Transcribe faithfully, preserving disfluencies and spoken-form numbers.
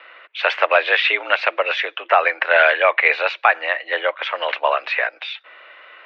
S'estableix així una separació total entre allò que és Espanya i allò que són els valencians.